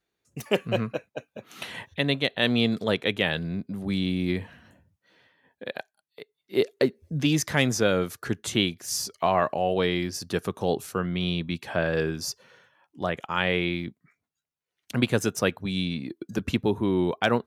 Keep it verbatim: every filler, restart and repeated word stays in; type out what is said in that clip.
Mm-hmm. And again, I mean, like, again, we, it, it, these kinds of critiques are always difficult for me because, like, I, because it's like we, the people who, I don't,